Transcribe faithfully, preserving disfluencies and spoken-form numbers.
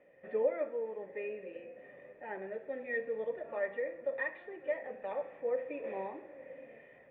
Adorable little baby. Um, and this one here is a little bit larger. They'll actually get about four feet long.